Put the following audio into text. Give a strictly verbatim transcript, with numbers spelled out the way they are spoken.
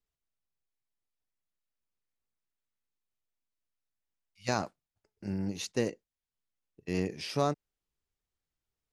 Ya, m, işte e, şu an